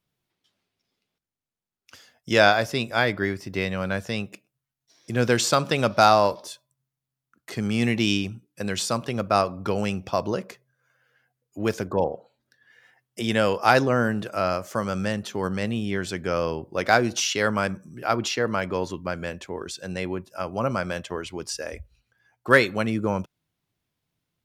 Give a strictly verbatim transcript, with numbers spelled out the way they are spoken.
Yeah, I think I agree with you, Daniel. And I think, you know, there's something about community and there's something about going public with a goal. You know, I learned uh, from a mentor many years ago, like I would share my, I would share my goals with my mentors, and they would, uh, one of my mentors would say, great, when are you going